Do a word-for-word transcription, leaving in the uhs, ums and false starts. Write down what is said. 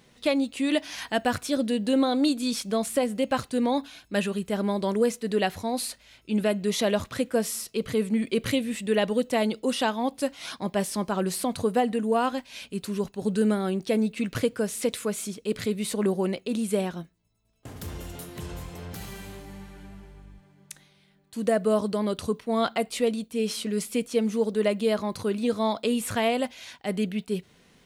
Canicule à partir de demain midi dans seize départements, majoritairement dans l'ouest de la France. Une vague de chaleur précoce est prévenue et prévue de la Bretagne aux Charentes, en passant par le centre Val-de-Loire. Et toujours pour demain, une canicule précoce cette fois-ci est prévue sur le Rhône et l'Isère. Tout d'abord, dans notre point actualité, le septième jour de la guerre entre l'Iran et Israël a débuté.